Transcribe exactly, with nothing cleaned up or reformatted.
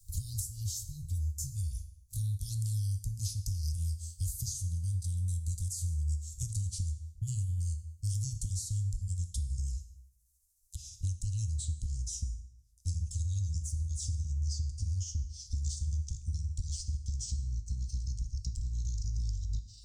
Flash Spoken ti è campagna pubblicitaria, è fisso davanti alla mia abitazione e dice: mamma, la vita è sempre una vittoria. Nel periodo ci penso e richiamare l'informazione del mio successo, onestamente non presto attenzione a quello che avrebbe potuto provare a riguardo.